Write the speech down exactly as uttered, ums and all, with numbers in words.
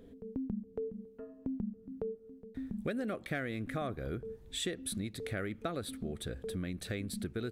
When they're not carrying cargo, ships need to carry ballast water to maintain stability